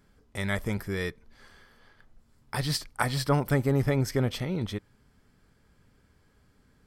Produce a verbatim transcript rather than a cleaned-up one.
And I think that I just I just don't think anything's going to change. It,